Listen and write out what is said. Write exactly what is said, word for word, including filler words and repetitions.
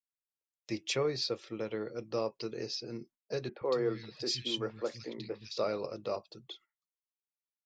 The choice of letter adopted is an editorial decision reflecting the style adopted.